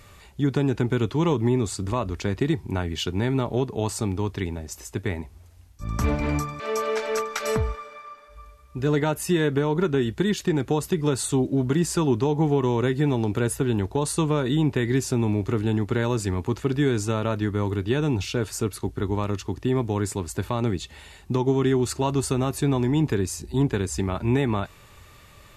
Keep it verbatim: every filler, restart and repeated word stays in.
Jutarnja temperatura od minus dva do četiri, najviša dnevna od osam do trinaest stepeni. Delegacije Beograda i Prištine postigle su u Briselu dogovor o regionalnom predstavljanju Kosova i integrisanom upravljanju prelazima, potvrdio je za Radio Beograd jedan šef srpskog pregovaračkog tima Borislav Stefanović. Dogovor je u skladu sa nacionalnim interes, interesima, nema